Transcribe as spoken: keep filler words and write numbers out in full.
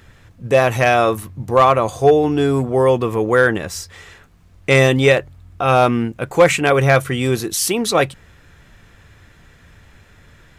that have brought a whole new world of awareness. And yet, um, a question I would have for you is, it seems like